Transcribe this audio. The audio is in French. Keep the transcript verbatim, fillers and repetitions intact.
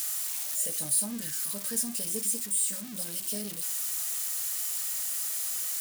Cet ensemble représente les exécutions dans lesquelles le